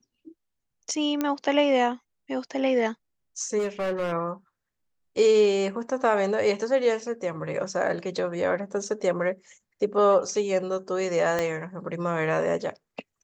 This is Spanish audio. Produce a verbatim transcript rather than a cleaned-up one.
Sí, me gusta la idea, me gusta la idea. Sí, re luego. Y justo estaba viendo, y esto sería en septiembre, o sea, el que yo vi ahora está en septiembre, tipo siguiendo tu idea de irnos en primavera de allá.